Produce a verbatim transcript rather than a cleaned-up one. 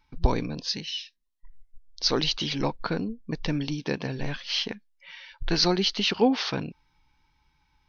bäumen sich. Soll ich dich locken mit dem Liede der Lerche, oder soll ich dich rufen?